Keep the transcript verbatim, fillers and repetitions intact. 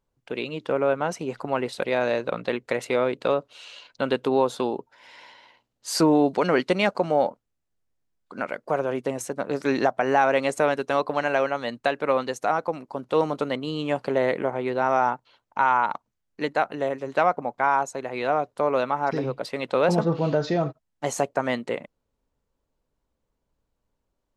Turín y todo lo demás, y es como la historia de donde él creció y todo, donde tuvo su, su, bueno, él tenía como, no recuerdo ahorita en este, no, es la palabra, en este momento tengo como una laguna mental, pero donde estaba con, con todo un montón de niños que le, los ayudaba a, le, da- le, les daba como casa y les ayudaba todo lo demás a darles Sí, educación y todo como eso. su fundación. Exactamente.